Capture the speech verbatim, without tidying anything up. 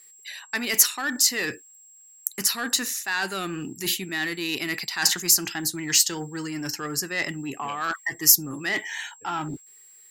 I mean, it's hard to it's hard to fathom the humanity in a catastrophe sometimes when you're still really in the throes of it, and we Yeah. are at this moment. Yeah. Um,